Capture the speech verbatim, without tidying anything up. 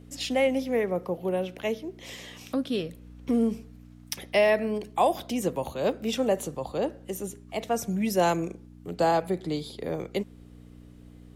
schnell nicht mehr über Corona sprechen. Okay. Ähm, auch diese Woche, wie schon letzte Woche, ist es etwas mühsam, da wirklich äh, in